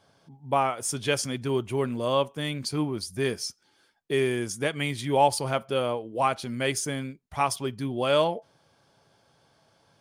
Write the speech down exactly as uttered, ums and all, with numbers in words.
by suggesting they do a Jordan Love thing too is this, is that means you also have to watch and Mason possibly do well.